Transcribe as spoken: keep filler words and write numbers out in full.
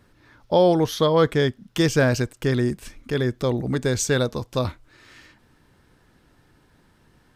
Oulussa oikein kesäiset kelit, kelit ollut. Miten siellä tota...